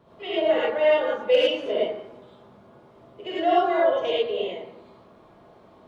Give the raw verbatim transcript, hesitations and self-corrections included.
In my grandma's basement, because nowhere will take me in.